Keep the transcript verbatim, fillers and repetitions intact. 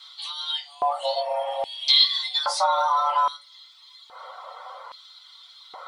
نصارى